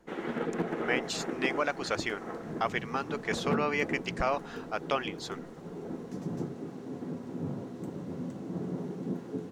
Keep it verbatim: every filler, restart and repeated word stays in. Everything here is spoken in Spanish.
Mensch negó la acusación, afirmando que solo había criticado a Tomlinson.